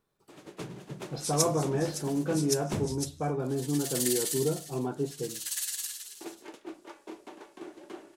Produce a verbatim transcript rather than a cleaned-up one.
Estava permès que un candidat formés part de més d'una candidatura al mateix temps.